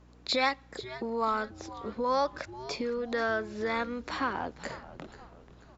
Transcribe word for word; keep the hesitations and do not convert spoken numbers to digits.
Jack was walked to the theme park.